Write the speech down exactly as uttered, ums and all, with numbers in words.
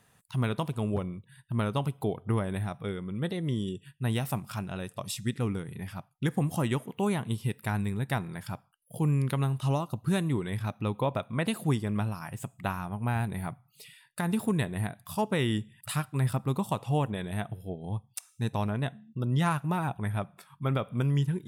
ทำไมเราต้องไปกังวลทำไมเราต้องไปโกรธด้วยนะครับเออมันไม่ได้มีนัยสำคัญอะไรต่อชีวิตเราเลยนะครับหรือผมขอยกตัวอย่างอีกเหตุการณ์นึงแล้วกันนะครับคุณกำลังทะเลาะกับเพื่อนอยู่นะครับแล้วก็แบบไม่ได้คุยกันมาหลายสัปดาห์มากๆนะครับการที่คุณเนี่ยนะฮะเข้าไปทักนะครับแล้วก็ขอโทษเนี่ยนะฮะโอ้โหในตอนนั้นเนี่ยมันยากมากนะครับมันแบบมันมีทั้ง